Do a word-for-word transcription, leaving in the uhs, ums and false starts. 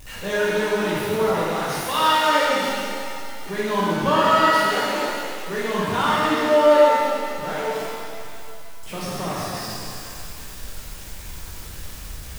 There we go, twenty-four on the last five. Bring on the bus, right? Bring on Tommy Boy, right? Trust the process.